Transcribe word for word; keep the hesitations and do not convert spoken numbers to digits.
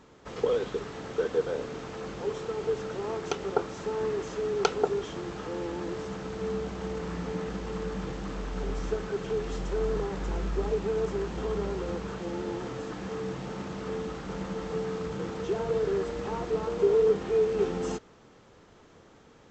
twenty-six second man. Post office clocks put signs saying position closed. And secretaries turn off typewriters and put on their coats. The janitors padlock their gates.